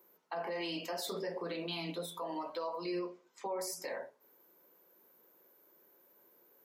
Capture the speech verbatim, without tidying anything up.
acredita sus descubrimientos como W. Forster.